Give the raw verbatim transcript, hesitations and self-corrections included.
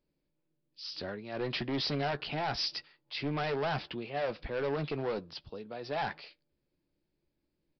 Starting out introducing our cast, to my left we have Peridot Lincolnwoods, played by Zach.